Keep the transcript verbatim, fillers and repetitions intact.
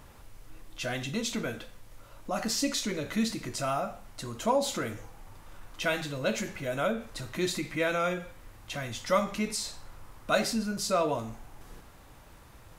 Change an instrument, like a six-string acoustic guitar to a twelve-string. Change an electric piano to acoustic piano. Change drum kits, basses and so on.